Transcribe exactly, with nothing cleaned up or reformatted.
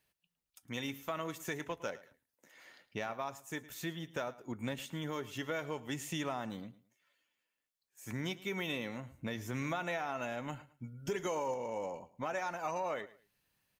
Milí fanoušci hypoték, já vás chci přivítat u dnešního živého vysílání s nikým jiným než s Marianem Drgo. Mariane, ahoj.